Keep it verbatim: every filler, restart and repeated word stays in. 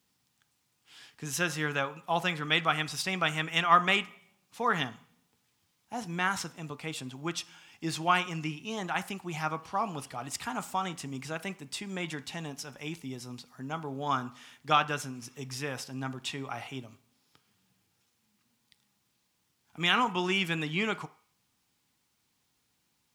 Because it says here that all things were made by him, sustained by him, and are made for him. That has massive implications, which is why in the end, I think we have a problem with God. It's kind of funny to me because I think the two major tenets of atheism are, number one, God doesn't exist, and number two, I hate him. I mean, I don't believe in the unicorn.